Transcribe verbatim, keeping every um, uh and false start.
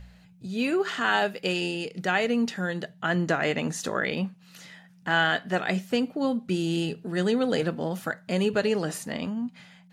You have a dieting turned undieting story uh, that I think will be really relatable for anybody listening.